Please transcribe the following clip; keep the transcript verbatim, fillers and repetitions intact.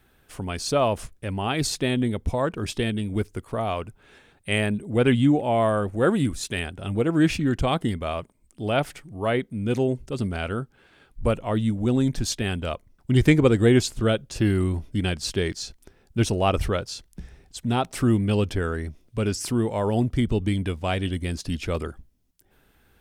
for myself, am I standing apart or standing with the crowd? And whether you are, wherever you stand, on whatever issue you're talking about, left, right, middle, doesn't matter, but are you willing to stand up? When you think about the greatest threat to the United States, there's a lot of threats. It's not through military, but it's through our own people being divided against each other.